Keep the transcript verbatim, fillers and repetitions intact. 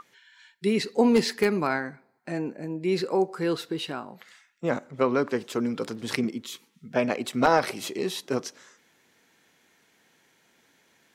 Die is onmiskenbaar en, en die is ook heel speciaal. Ja, wel leuk dat je het zo noemt, dat het misschien iets, bijna iets magisch is. Dat